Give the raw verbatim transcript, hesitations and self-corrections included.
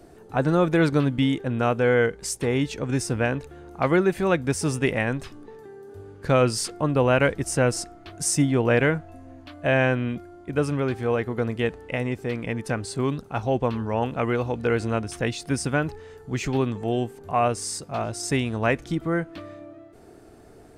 I don't know if there's gonna be another stage of this event. I really feel like this is the end, because on the letter it says see you later, and it doesn't really feel like we're gonna get anything anytime soon. I hope I'm wrong. I really hope there is another stage to this event, which will involve us uh, seeing Lightkeeper.